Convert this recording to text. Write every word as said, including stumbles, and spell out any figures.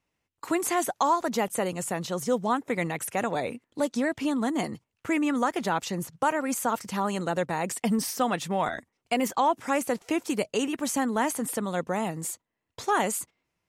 Quince has all the jet-setting essentials you'll want for your next getaway, like European linen, premium luggage options, buttery soft Italian leather bags, and so much more. And is all priced at fifty to eighty percent less than similar brands. Plus,